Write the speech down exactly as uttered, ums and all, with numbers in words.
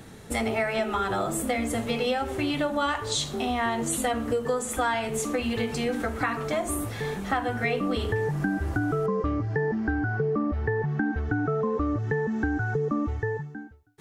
and area models. There's a video for you to watch and some Google Slides for you to do for practice. Have a great week.